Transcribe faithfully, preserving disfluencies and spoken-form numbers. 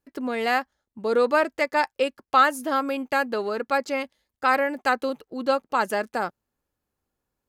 म्हणल्यार बरोबर तेका एक पांच धा मिनटां दवरपाचें कारण तातूंत उदक पाजारता